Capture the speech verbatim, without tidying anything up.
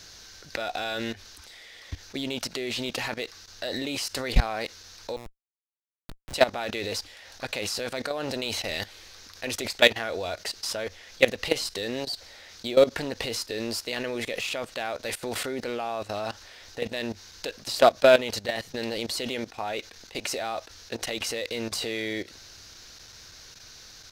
but um, what you need to do is you need to have it at least three high, or see how bad I do this. Okay, so if I go underneath here, I'll just explain how it works. So you have the pistons, you open the pistons, the animals get shoved out, they fall through the lava, they then d start burning to death, and then the obsidian pipe picks it up and takes it into